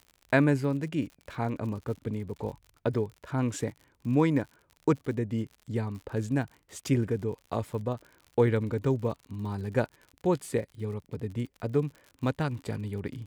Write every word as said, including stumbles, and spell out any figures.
ꯑꯦꯃꯥꯖꯣꯟꯗꯒꯤ ꯊꯥꯡ ꯑꯃ ꯀꯛꯄꯅꯦꯕꯀꯣ ꯑꯗꯣ ꯊꯥꯡꯁꯦ ꯃꯣꯏꯅ ꯎꯠꯄꯗꯗꯤ ꯌꯥꯝ ꯐꯖꯅ ꯁ꯭ꯇꯤꯜꯒꯗꯣ ꯑꯐꯕ ꯑꯣꯏꯔꯝꯒꯗꯧꯕ ꯃꯥꯜꯂꯒ ꯄꯣꯠꯁꯦ ꯌꯧꯔꯛꯄꯗꯗꯤ ꯑꯗꯨꯝ ꯃꯇꯥꯡ ꯆꯥꯅ ꯌꯧꯔꯛꯏ꯫